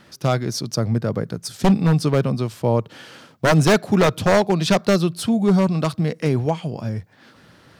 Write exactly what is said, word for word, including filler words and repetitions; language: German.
Tage ist, sozusagen Mitarbeiter zu finden und so weiter und so fort. War ein sehr cooler Talk und ich habe da so zugehört und dachte mir, ey, wow, ey.